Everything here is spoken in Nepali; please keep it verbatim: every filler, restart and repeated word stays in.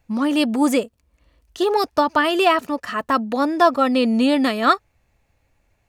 मैले बुझेँ। के म तपाईँले आफ्नो खाता बन्द गर्ने निर्णय